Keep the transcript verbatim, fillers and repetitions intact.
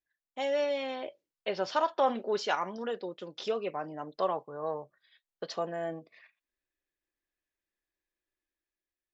해외에서 살았던 곳이 아무래도 좀 기억에 많이 남더라고요. 그 저는